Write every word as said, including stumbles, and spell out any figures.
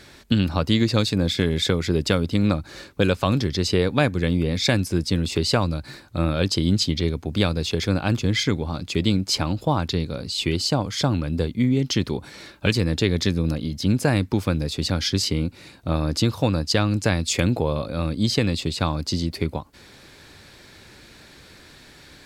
嗯，好，第一个消息呢是首尔市的教育厅呢，为了防止这些外部人员擅自进入学校呢，嗯，而且引起这个不必要的学生的安全事故哈，决定强化这个学校上门的预约制度，而且呢，这个制度呢已经在部分的学校实行，呃，今后呢将在全国呃一线的学校积极推广。